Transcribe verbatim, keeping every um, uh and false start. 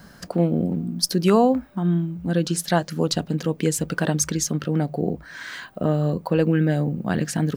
cu studio, am înregistrat vocea pentru o piesă pe care am scris-o împreună cu uh, colegul meu, Alexandru